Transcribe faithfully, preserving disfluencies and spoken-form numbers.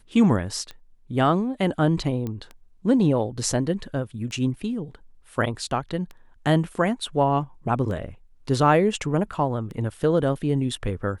Humorist, young and untamed, lineal descendant of Eugene Field, Frank Stockton, and Francois Rabelais, desires to run a column in a Philadelphia newspaper